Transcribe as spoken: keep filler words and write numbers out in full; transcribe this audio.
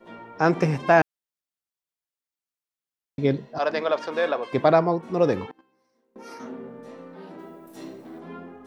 Antes estaba... Ahora tengo la opción de verla, porque Paramount no lo tengo.